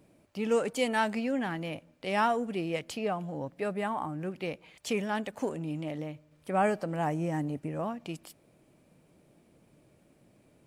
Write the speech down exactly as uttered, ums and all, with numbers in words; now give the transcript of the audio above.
ဒီလိုအကျဉ်းနာဂယုဏနဲ့တရားဥပဒေရဲ့ထိရောက်မှုကိုပျော့ပြောင်းအောင်လုပ်တဲ့ခြေလှမ်းတစ်ခုအနေနဲ့လဲကျမတို့သမ္မတရေးရနေပြီးတော့ဒီ